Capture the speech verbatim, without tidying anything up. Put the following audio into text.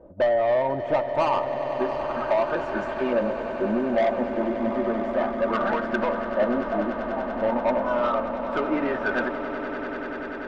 Bayonne Chapter. This office is in the new office for the integrated staff that we're forced to vote. That is, on, on, uh, so it is, uh,